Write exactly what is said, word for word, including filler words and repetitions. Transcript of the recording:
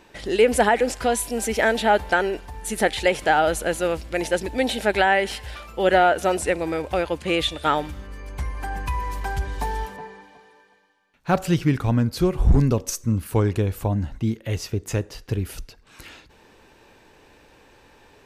Lebenserhaltungskosten sich anschaut, dann sieht es halt schlechter aus. Also wenn ich das mit München vergleiche oder sonst irgendwo im europäischen Raum. Herzlich willkommen zur hundertsten Folge von Die S W Z trifft.